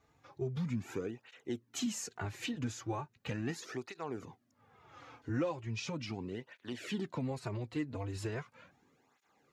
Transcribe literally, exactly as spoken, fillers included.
au bout d'une feuille et tisse un fil de soie qu'elle laisse flotter dans le vent. Lors d'une chaude journée, les fils commencent à monter dans les airs